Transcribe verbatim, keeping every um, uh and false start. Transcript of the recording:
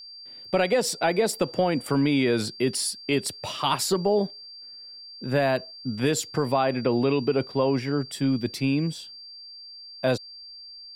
But I guess I guess the point for me is it's it's possible that this provided a little bit of closure to the teams. As